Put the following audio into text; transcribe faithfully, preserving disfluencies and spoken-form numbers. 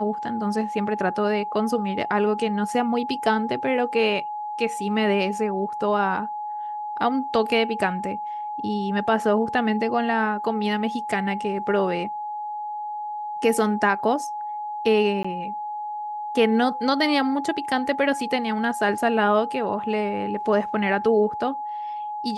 gusta, entonces siempre trato de consumir algo que no sea muy picante, pero que, que sí me dé ese gusto a, a un toque de picante. Y me pasó justamente con la comida mexicana que probé, que son tacos, eh, que no, no tenía mucho picante, pero sí tenía una salsa al lado que vos le, le podés poner a tu gusto.